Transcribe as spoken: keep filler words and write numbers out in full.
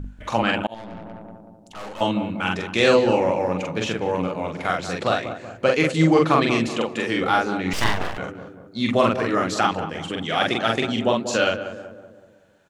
comment on on Mandip Gill or, or on John Bishop or on the or on the characters they play. But if you were coming into Doctor Who as a new show, you'd want to put your own stamp on things, wouldn't you? I think I think you'd want to